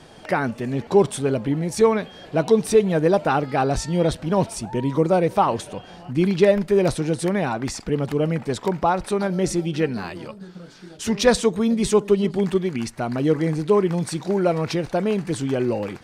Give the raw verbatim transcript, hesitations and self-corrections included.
Nel corso della premiazione la consegna della targa alla signora Spinozzi per ricordare Fausto, dirigente dell'associazione Avis, prematuramente scomparso nel mese di gennaio. Successo quindi sotto ogni punto di vista, ma gli organizzatori non si cullano certamente sugli allori,